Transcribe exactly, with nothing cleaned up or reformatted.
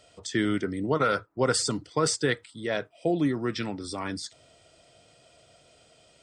I mean, what a what a simplistic yet wholly original design scheme.